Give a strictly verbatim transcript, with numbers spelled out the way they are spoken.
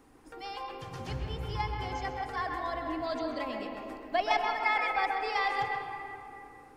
इसमें deputy CM Keshav Prasad Maurya भी मौजूद रहेंगे। वही आपको बता दें बस्ती आज